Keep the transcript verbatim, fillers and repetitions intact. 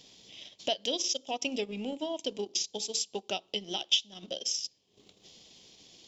But those supporting the removal of the books also spoke up in large numbers.